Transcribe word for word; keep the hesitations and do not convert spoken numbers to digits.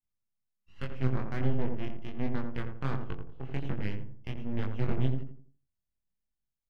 Sakura Alizaté est née d'un père peintre professionnel et d'une mère violoniste.